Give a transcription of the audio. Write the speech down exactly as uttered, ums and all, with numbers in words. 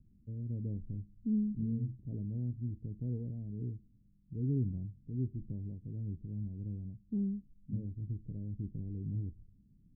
Det är det bra för. Mm. Nu kallar man att vi tar ett par år här. Det, det går undan. Det går fort av att den ut och de här grejerna. Mm. Men jag kan sitta där och sitta och hålla in hårt.